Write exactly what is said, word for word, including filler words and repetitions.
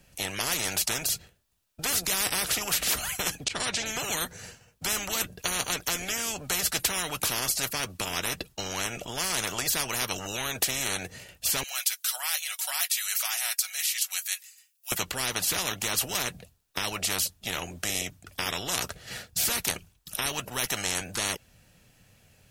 In my instance, this guy actually was tra- charging more than what uh, a, a new bass guitar would cost if I bought it online. At least I would have a warranty and someone to cry, you know, cry to if I had some issues with it. With a private seller, guess what? I would just, you know, be out of luck. Second, I would recommend that